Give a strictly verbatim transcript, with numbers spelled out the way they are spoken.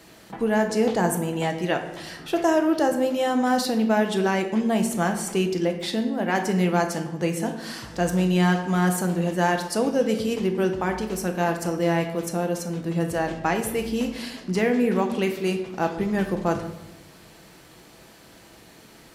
राज्य टास्मेनियातिर श्रोताहरू टास्मेनियामा शनिबार जुलाई उन्नाइस मा स्टेट इलेक्सन वा राज्य निर्वाचन हुँदैछ। टास्मेनियामा सन् दुई हजार चौधदेखि लिबरल पार्टीको सरकार चल्दै आएको छ र सन् दुई हजार बाइसदेखि जेरेमी रकक्लिफले प्रिमियरको पद